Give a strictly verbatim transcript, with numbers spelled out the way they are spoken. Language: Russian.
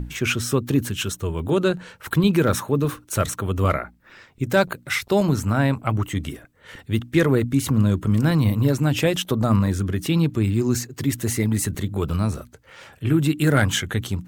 тысяча шестьсот тридцать шестого года в книге расходов царского двора. Итак, что мы знаем об утюге? Ведь первое письменное упоминание не означает, что данное изобретение появилось триста семьдесят три года назад. Люди и раньше каким-то